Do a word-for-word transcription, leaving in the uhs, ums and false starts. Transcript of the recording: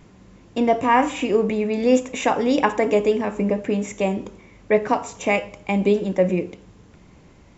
in the past she would be released shortly after getting her fingerprints scanned records checked and being interviewed